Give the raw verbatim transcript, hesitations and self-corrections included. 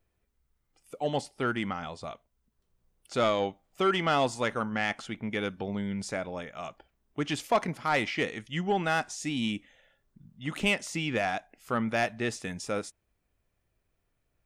th- almost thirty miles up. So thirty miles is like our max we can get a balloon satellite up, which is fucking high as shit. If you will not see, you can't see that from that distance. That's